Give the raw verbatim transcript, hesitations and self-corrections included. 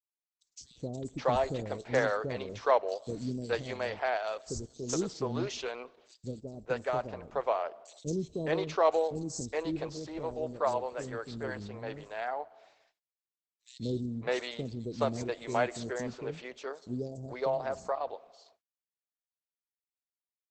try to compare any trouble that you may have to the solution that God can provide. Any trouble, any conceivable problem that you're experiencing maybe now, maybe something that you might experience in the future, we all have problems.